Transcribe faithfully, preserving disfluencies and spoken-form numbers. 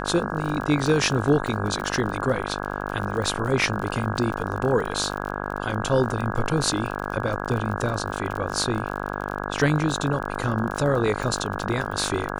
Certainly the exertion of walking was extremely great, and the respiration became deep and laborious. I am told that in Potosi, about thirteen thousand feet above the sea, strangers do not become thoroughly accustomed to the atmosphere